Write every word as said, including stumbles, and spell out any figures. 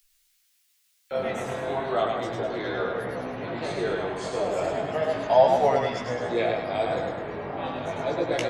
All four of these things. Yeah, I think, I think I got